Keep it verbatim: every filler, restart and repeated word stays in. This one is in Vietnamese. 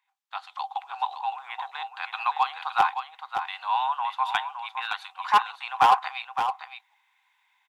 Giả sử cậu có một cái mẫu, có một cái template để nó có những thuật giải, có những thuật giải để nó nó so sánh thì bây giờ giả sử nó khác điều gì nó báo, tại vì nó báo tại vì